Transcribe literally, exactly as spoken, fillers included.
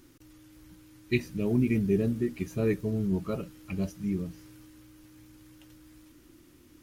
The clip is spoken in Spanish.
Es la única integrante que sabe cómo invocar a las Divas.